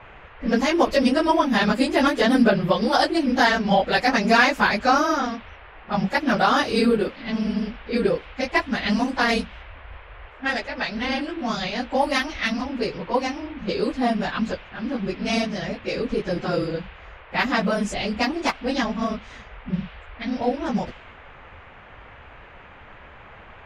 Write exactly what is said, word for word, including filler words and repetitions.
Mình thấy một trong những cái mối quan hệ mà khiến cho nó trở nên bền vững là ít nhất chúng ta, một là các bạn gái phải có bằng một cách nào đó yêu được ăn yêu được cái cách mà ăn món Tây. Hai là các bạn nam nước ngoài á, cố gắng ăn món Việt và cố gắng hiểu thêm về ẩm thực ẩm thực Việt Nam này cái kiểu, thì từ từ cả hai bên sẽ gắn chặt với nhau hơn. Ăn uống là một